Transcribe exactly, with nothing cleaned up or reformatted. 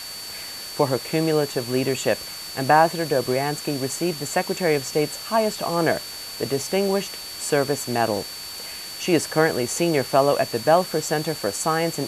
For her cumulative leadership, Ambassador Dobriansky received the Secretary of State's highest honor, the Distinguished Service Medal. She is currently Senior Fellow at the Belfer Center for Science and